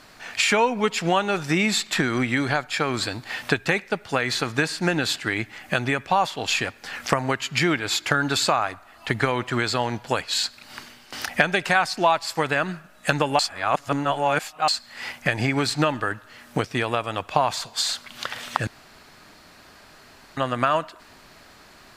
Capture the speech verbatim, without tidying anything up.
Show which one of these two you have chosen to take the place of this ministry and the apostleship from which Judas turned aside to go to his own place. And they cast lots for them, and the lot out them left, and he was numbered with the eleven apostles. And on the mount